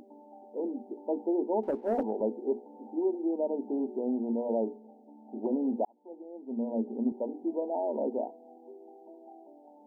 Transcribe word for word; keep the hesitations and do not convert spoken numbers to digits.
And like it was almost like terrible. Like if you were to do that in serious games and they're like winning basketball games and they're like in the seventh seed right now, like that.